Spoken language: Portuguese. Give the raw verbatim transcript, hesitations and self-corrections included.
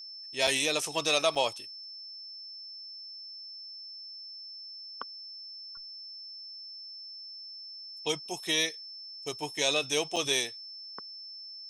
E aí ela foi condenada à morte. Foi porque foi porque ela deu poder